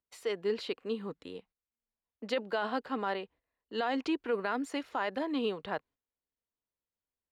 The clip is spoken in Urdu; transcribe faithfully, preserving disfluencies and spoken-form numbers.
سے دل شکنی ہوتی ہے جب گاہک ہمارے لائلٹی پروگرام سے فائدہ نہیں اٹھاتے۔